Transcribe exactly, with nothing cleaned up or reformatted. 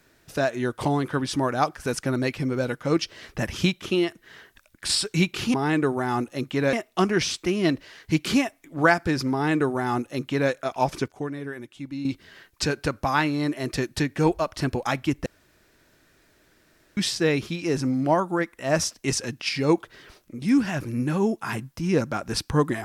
that you're calling Kirby Smart out because that's going to make him a better coach, that he can't he can't mind around and get a understand he can't wrap his mind around and get a, a offensive coordinator and a Q B to to buy in and to to go up tempo. I get that. You say he is Margaret-esque, it's a joke. You have no idea about this program.